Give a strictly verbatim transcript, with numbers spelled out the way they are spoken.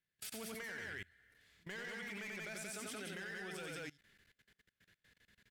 with Mary. Mary, we can make the best assumption that Mary was a